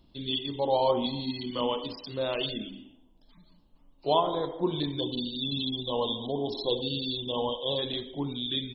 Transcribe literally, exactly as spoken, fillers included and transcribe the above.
إني إبراهيم وإسماعيل وعلى كل النبيين والمرسلين وآل كل